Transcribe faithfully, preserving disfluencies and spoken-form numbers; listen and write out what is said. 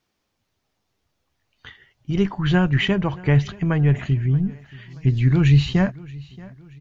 Il est cousin du chef d'orchestre Emmanuel Krivine et du logicien